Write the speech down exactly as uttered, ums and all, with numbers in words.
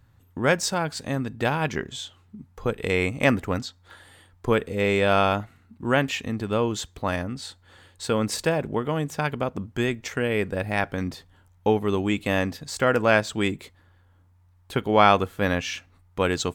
Red Sox and the Dodgers put a, and the Twins, put a uh, wrench into those plans. So instead, we're going to talk about the big trade that happened over the weekend. Started last week, took a while to finish, but is